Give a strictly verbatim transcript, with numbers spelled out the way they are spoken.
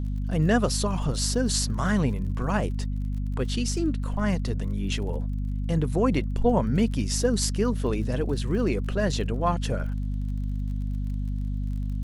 I never saw her so smiling and bright, but she seemed quieter than usual, and avoided poor Mickey so skillfully that it was really a pleasure to watch her.